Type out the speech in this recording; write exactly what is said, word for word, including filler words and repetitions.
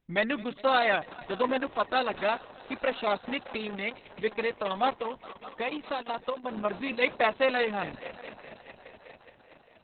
ਮੈਨੂੰ ਗੁੱਸਾ ਆਇਆ ਜਦੋਂ ਮੈਨੂੰ ਪਤਾ ਲੱਗਾ ਕਿ ਪ੍ਰਸ਼ਾਸਨਿਕ ਟੀਮ ਨੇ ਵਿਕਰੇਤਾਵਾਂ ਤੋਂ ਕਈ ਸਾਲਾਂ ਤੋਂ ਮਨਮਰਜ਼ੀ ਲਈ ਪੈਸੇ ਲਏ ਹਨ।